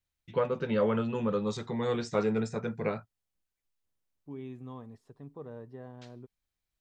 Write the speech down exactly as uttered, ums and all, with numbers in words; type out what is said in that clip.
cuando tenía buenos números. No sé cómo le está yendo en esta temporada. Pues no, en esta temporada ya lo